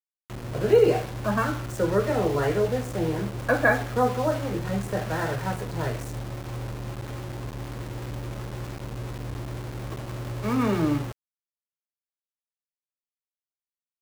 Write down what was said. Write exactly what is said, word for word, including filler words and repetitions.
of the video. Uh-huh. So we're going to ladle this in. Okay. Girl, go ahead and taste that batter. How's it taste? Mmm.